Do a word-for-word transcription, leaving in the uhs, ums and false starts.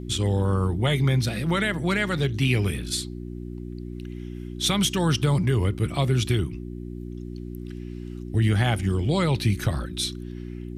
or Wegmans, whatever, whatever the deal is. Some stores don't do it, but others do, where you have your loyalty cards.